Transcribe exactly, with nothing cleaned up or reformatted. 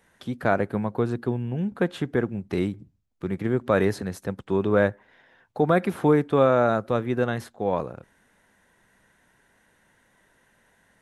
Que, cara, que uma coisa que eu nunca te perguntei, por incrível que pareça, nesse tempo todo, é como é que foi tua, tua vida na escola?